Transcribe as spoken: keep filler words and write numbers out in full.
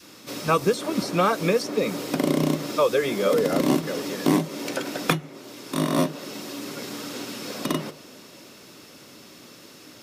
Now this one's not misting. Oh, there you go. Oh, yeah, I've got to get it.